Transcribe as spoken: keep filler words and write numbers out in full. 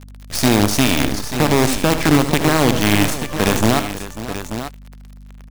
C N Cs cover a spectrum of technologies that is not